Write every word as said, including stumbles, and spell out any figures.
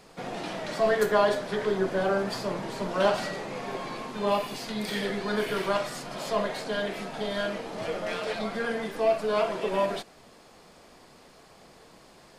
Some of your guys, particularly your veterans, some, some rest throughout the season, maybe limit their reps to some extent if you can. Can you give any thought to that with the longer